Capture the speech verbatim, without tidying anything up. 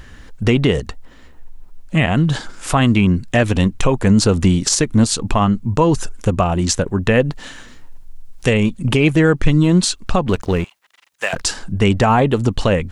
They did, and, finding evident tokens of the sickness upon both the bodies that were dead, they gave their opinions publicly that they died of the plague.